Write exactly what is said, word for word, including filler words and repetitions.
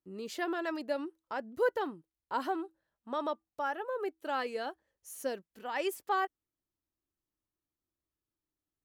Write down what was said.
निशमनमिदम् अद्भुतम्! अहं मम परममित्राय सर्प्रैस् पार्टी